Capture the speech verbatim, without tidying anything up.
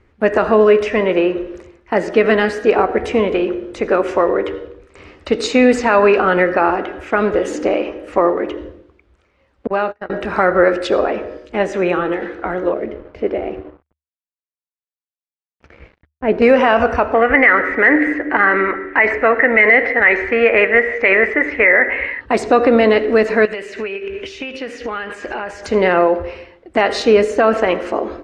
But the Holy Trinity has given us the opportunity to go forward, to choose how we honor God from this day forward. Welcome to Harbor of Joy as we honor our Lord today. I do have a couple of announcements. Um, I spoke a minute, and I see Avis Davis is here. I spoke a minute with her this week. She just wants us to know that she is so thankful